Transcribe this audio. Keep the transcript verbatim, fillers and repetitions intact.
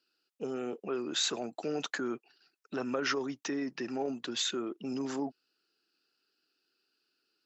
on euh, se rend compte que la majorité des membres de ce nouveau